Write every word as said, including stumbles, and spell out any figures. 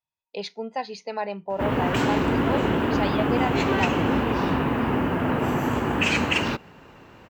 hezkuntza sistemaren porrota ezartzeko saiakera dela.